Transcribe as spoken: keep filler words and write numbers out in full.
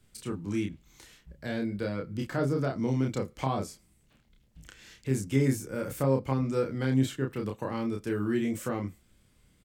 sister bleed. And uh, because of that moment of pause, his gaze uh, fell upon the manuscript of the Quran that they were reading from.